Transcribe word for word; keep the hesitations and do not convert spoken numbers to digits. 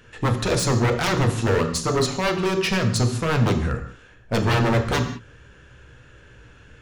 If Tessa were out of Florence, there was hardly a chance of finding her, and Romola could